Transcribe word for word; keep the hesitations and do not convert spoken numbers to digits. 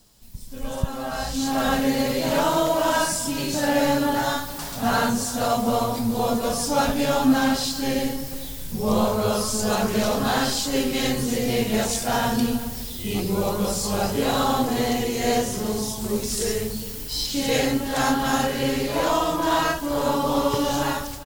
Zdrowaś Maryjo, łaski pełna, Pan z Tobą, błogosławionaś Ty, błogosławionaś Ty między niewiastami i błogosławiony Jezus Twój Syn. Święta Maryjo, Matko Boża,